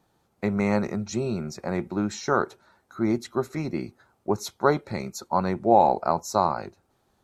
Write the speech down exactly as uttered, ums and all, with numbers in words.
A man in jeans and a blue shirt creates graffiti with spray paints on a wall outside.